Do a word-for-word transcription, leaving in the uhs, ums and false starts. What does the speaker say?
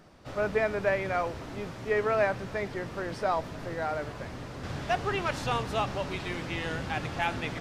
But at the end of the day, you know, you, you really have to think for yourself and figure out everything. That pretty much sums up what we do here at the Cabinet Maker